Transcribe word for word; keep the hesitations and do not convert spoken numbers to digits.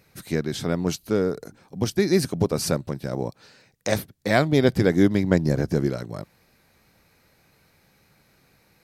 kérdés, hanem most, most nézzük a Bottas szempontjából. Elméletileg ő még megnyerheti a világban.